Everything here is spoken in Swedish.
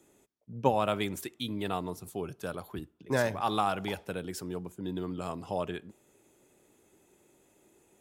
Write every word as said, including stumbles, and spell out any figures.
bara vinst, det är ingen annan som får ett jävla skit. Liksom. Alla arbetare liksom jobbar för minimumlön, har